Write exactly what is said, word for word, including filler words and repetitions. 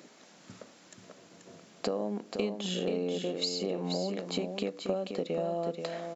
том и джерри все мультики подряд